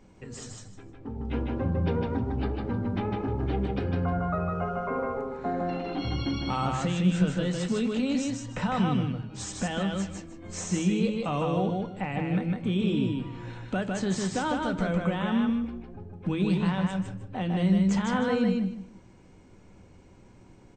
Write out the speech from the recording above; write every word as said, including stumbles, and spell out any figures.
Our theme for this week is come, spelt C O M E. But to start the program, we have an entirely